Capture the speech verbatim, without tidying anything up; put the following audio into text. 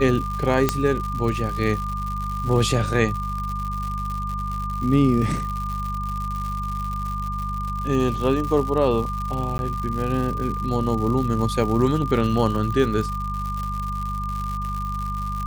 el Chrysler Voyager. Voyager. Mide. El radio incorporado. Ah, el primer el monovolumen, o sea, volumen pero en mono, ¿entiendes?